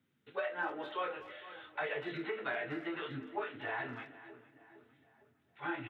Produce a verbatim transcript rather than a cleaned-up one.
Well, now, well, so I, I, I didn't think about it. I didn't think it was important to have my Brian,